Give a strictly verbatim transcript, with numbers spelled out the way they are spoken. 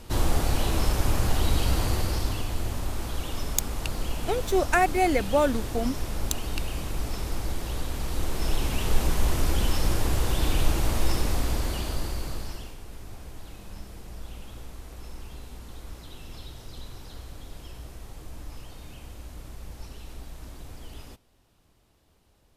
Ŋutsu aɖe le bɔlu ƒom.